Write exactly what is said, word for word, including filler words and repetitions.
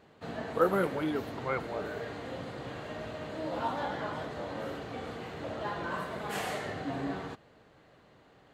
Where am I waiting for my water?